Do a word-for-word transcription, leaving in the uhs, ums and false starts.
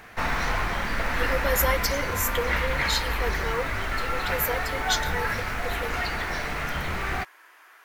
Die Oberseite ist dunkel schiefergrau, die Unterseite streifig gefleckt.